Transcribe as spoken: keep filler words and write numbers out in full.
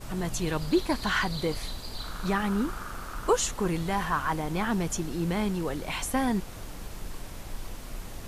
نعمة ربك فحدث، يعني اشكر الله على نعمة الإيمان والإحسان